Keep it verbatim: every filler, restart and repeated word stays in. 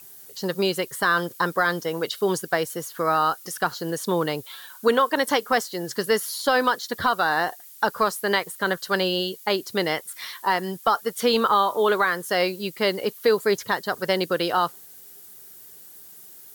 of music, sound and branding, which forms the basis for our discussion this morning. We're not going to take questions because there's so much to cover across the next kind of twenty-eight minutes. Um, but the team are all around, so you can feel free to catch up with anybody after